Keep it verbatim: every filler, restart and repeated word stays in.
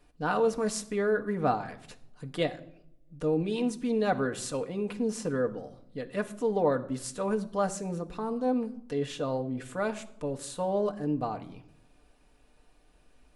Now is my spirit revived. Again, though means be never so inconsiderable, yet if the Lord bestow his blessings upon them, they shall refresh both soul and body.